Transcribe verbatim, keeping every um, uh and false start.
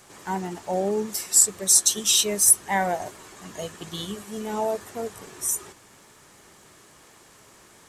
I'm an old, superstitious Arab, and I believe in our progress.